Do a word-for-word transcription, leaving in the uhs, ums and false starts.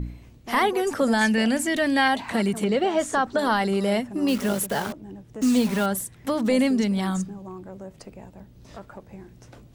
Her gün kullandığınız ürünler kaliteli ve hesaplı haliyle Migros'ta. Migros, bu benim dünyam.